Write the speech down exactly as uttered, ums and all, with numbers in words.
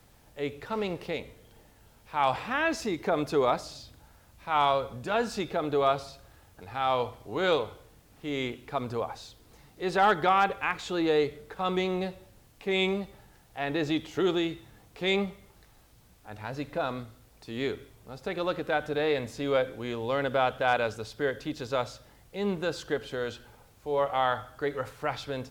a coming king. How has he come to us? How does he come to us? And how will he come to us? Is our God actually a coming king? And is he truly king? And has he come to you? Let's take a look at that today and see what we learn about that as the Spirit teaches us in the Scriptures for our great refreshment